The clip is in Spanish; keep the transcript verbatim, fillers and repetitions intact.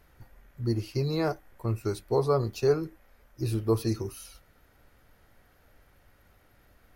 Virginia con su esposa Michelle y sus dos hijos.